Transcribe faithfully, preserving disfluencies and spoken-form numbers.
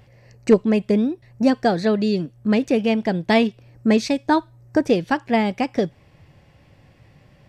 chuột máy tính, dao cạo rau điện, máy chơi game cầm tay, máy sấy tóc có thể phát ra các cực